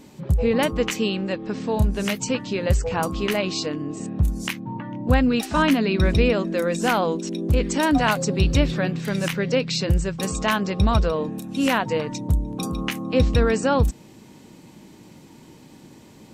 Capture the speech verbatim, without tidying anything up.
who led the team that performed the meticulous calculations. When we finally revealed the result, it turned out to be different from the predictions of the standard model, he added. If the result